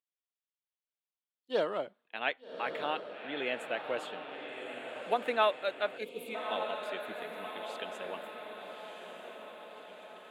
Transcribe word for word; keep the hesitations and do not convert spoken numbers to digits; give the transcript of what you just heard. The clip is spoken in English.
Yeah, right. And I, I can't really answer that question. One thing I'll, uh, if, if you, oh, obviously a few things, I'm not just going to say one thing.